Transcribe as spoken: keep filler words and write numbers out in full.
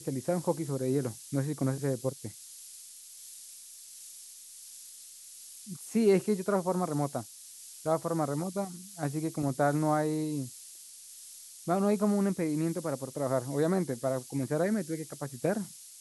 especializado en hockey sobre hielo. No sé si conoces ese deporte. Sí, es que yo trabajo de forma remota. Trabajo de forma remota, así que como tal no hay, no, no hay como un impedimento para poder trabajar. Obviamente, para comenzar ahí me tuve que capacitar